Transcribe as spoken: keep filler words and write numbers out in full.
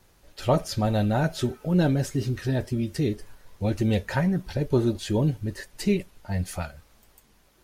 Trotz meiner nahezu unermesslichen Kreativität wollte mir keine Präposition mit T einfallen.